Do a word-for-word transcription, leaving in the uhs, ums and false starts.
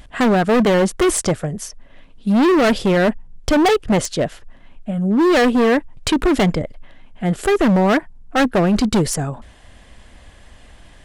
However, there is this difference. You are here to make mischief, and we are here to prevent it, and furthermore, are going to do so.